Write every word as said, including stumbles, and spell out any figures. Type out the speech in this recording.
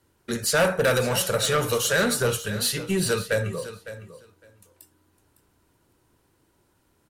Utilitzat per a demostracions docents dels principis del pèndol.